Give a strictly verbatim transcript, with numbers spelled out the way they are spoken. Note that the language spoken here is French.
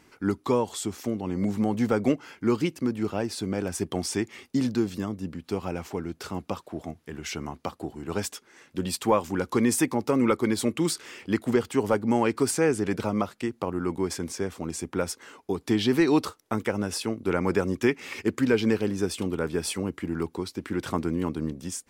Le corps se fond dans les mouvements du wagon, le rythme du rail se mêle à ses pensées. Il devient, dit Butor, à la fois le train parcourant et le chemin parcouru. Le reste de l'histoire, vous la connaissez, Quentin, nous la connaissons tous. Les couvertures vaguement écossaises et les draps marqués par le logo S N C F ont laissé place au T G V, autre incarnation de la modernité. Et puis la généralisation de l'aviation, et puis le low cost, et puis le train de nuit en deux mille dix.